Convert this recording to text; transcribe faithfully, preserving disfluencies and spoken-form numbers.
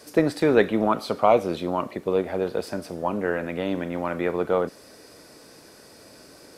Things too, like you want surprises, you want people to have a sense of wonder in the game, and you want to be able to go